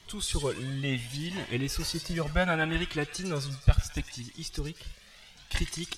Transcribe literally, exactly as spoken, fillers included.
tout sur les villes et les sociétés urbaines en Amérique latine dans une perspective historique, critique